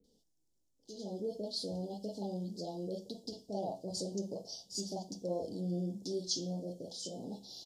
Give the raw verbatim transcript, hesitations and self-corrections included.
Ci sono due persone che fanno le zampe, tutti però lo seguono, si fa tipo in dieci nove persone